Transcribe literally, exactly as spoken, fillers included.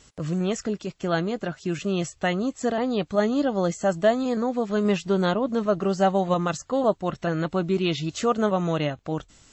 В нескольких километрах южнее станицы ранее планировалось создание нового международного грузового морского порта на побережье Черного моря. Порт